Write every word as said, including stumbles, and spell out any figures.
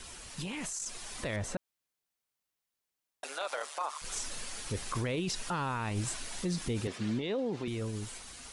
Yes, there's another box with great eyes as big as mill wheels.